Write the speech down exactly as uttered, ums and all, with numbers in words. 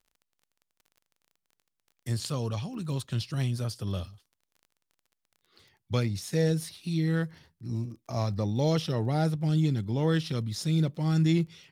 And so the Holy Ghost constrains us to love. But he says here, uh, the Lord shall rise upon you, and the glory shall be seen upon thee,